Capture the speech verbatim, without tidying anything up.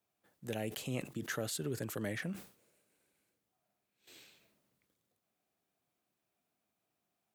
that I can't be trusted with information.